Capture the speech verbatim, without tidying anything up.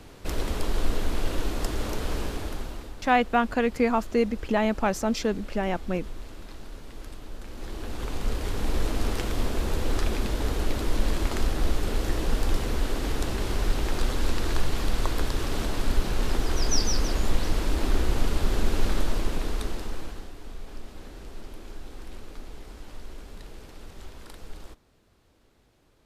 Şayet ben karakteri haftaya bir plan yaparsam şöyle bir plan yapmayı.